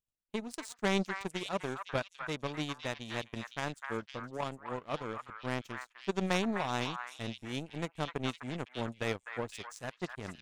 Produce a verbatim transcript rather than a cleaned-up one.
He was a stranger to the others, but they believed that he had been transferred from one or other of the branches to the main line, and being in the company's uniform, they of course accepted him.